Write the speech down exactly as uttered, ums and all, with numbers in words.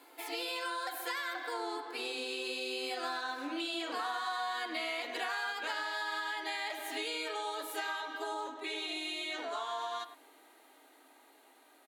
Svilo sam kupila, Milane Dragane, svilu sam kupila.